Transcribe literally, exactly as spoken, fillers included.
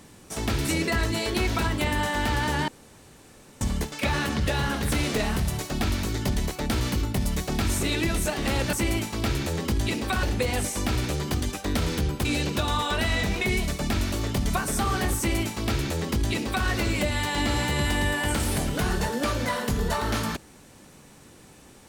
Тебя мне не понять, когда в тебя вселился этот си, инфант без. И до ре ми, фа соль ля си, инфа диез.